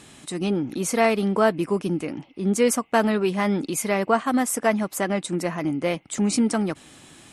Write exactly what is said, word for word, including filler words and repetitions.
중인 이스라엘인과 미국인 등 인질 석방을 위한 이스라엘과 하마스 간 협상을 중재하는 데 중심적 역